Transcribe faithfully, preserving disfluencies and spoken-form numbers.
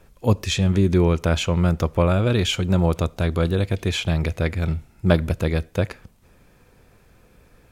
ott is ilyen védőoltáson ment a paláver, és hogy nem oltatták be a gyereket, és rengetegen megbetegedtek.